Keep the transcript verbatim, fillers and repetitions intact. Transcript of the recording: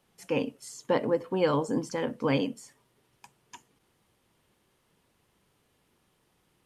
skates, but with wheels instead of blades.